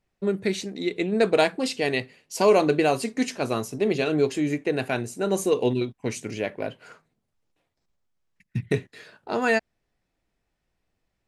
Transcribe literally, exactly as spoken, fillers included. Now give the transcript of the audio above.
peşin elinde bırakmış ki hani Sauron da birazcık güç kazansın değil mi canım? Yoksa Yüzüklerin Efendisi'nde nasıl onu koşturacaklar? Ama